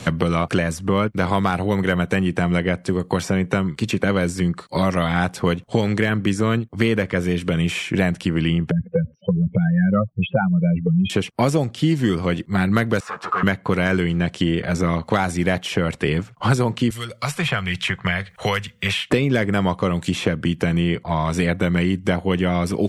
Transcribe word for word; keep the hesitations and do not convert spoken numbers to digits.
ebből a classből, de ha már Holmgremet ennyit emlegettük, akkor szerintem kicsit evezzünk arra át, hogy Holmgren bizony védekezésben is rendkívüli impactet hoz a pályára, és támadásban is. És azon kívül, hogy már megbeszéltük, hogy mekkora előny neki ez a kvázi redshirt év, azon kívül azt is említsük meg, hogy, és tényleg nem akarom kisebbíteni az érdemeit, de hogy az